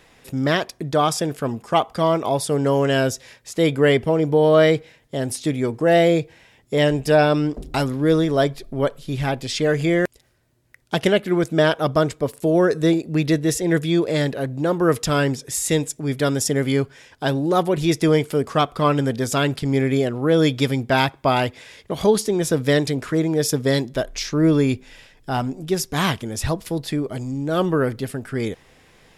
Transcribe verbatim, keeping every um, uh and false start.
Matt Dawson from CropCon, also known as Stay Gray Ponyboy and Studio Gray. And um, I really liked what he had to share here. I connected with Matt a bunch before the, we did this interview and a number of times since we've done this interview. I love what he's doing for the CropCon and the design community and really giving back by you know, hosting this event and creating this event that truly um, gives back and is helpful to a number of different creatives.